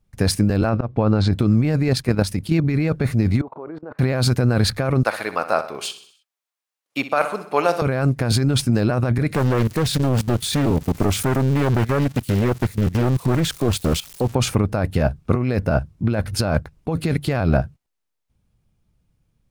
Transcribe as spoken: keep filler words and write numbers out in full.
Χτες στην Ελλάδα που αναζητούν μια διασκεδαστική εμπειρία παιχνιδιού χωρίς να χρειάζεται να ρισκάρουν τα χρήματά τους. Υπάρχουν πολλά δωρεάν καζίνο στην Ελλάδα Greek Online Casinos τελεία co που προσφέρουν μια μεγάλη ποικιλία παιχνιδιών χωρίς κόστος, όπως φρουτάκια, ρουλέτα, blackjack, πόκερ και άλλα.